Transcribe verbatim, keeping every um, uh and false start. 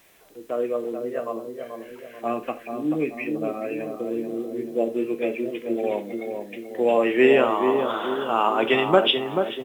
Arriva con la via, enfin, et puis on a eu deux occasions pour arriver à, à, à gagner le match.